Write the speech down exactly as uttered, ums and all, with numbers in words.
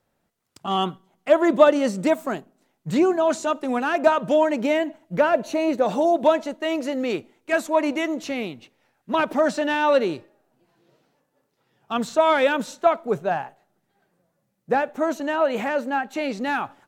Um, everybody is different. Do you know something? When I got born again, God changed a whole bunch of things in me. Guess what He didn't change? My personality. I'm sorry, I'm stuck with that. That personality has not changed. Now,